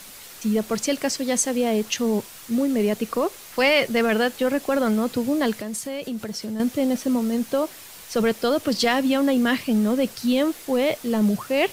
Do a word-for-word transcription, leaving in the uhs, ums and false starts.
si de por sí el caso ya se había hecho muy mediático, fue de verdad, yo recuerdo, ¿no? Tuvo un alcance impresionante en ese momento. Sobre todo, pues ya había una imagen, ¿no? De quién fue la mujer